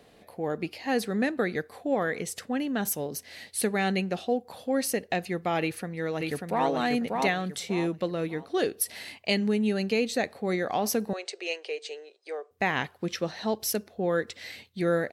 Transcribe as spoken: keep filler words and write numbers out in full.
core, because remember, your core is twenty muscles surrounding the whole corset of your body, from your like your bra line down to below your glutes. And when you engage that core, you're also going to be engaging your back, which will help support your